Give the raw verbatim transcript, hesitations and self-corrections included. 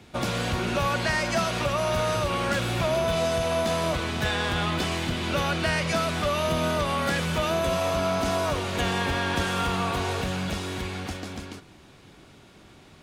Lord, let your glory fall now. Lord, let your glory fall now.